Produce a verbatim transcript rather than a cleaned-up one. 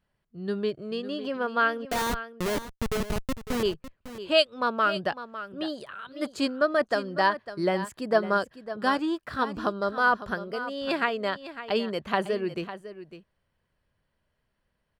ꯅꯨꯃꯤꯠ ꯅꯤꯅꯤꯒꯤ ꯃꯃꯥꯡꯗ ꯔꯦꯁꯇꯣꯔꯦꯟꯠ ꯑꯗꯨꯒꯤ ꯍꯦꯛ ꯃꯃꯥꯡꯗ ꯃꯤ ꯌꯥꯝꯅ ꯆꯤꯟꯕ ꯃꯇꯝꯗ ꯂꯟꯆꯀꯤꯗꯃꯛ ꯒꯥꯔꯤ ꯈꯥꯝꯐꯝ ꯑꯃ ꯐꯪꯒꯅꯤ ꯍꯥꯏꯅ ꯑꯩꯅ ꯊꯥꯖꯔꯨꯗꯦ꯫